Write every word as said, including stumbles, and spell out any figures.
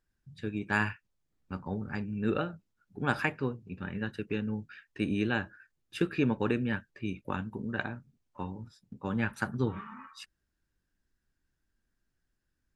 chơi guitar, và có một anh nữa cũng là khách thôi, thỉnh thoảng anh ra chơi piano. Thì ý là trước khi mà có đêm nhạc thì quán cũng đã có có nhạc sẵn rồi.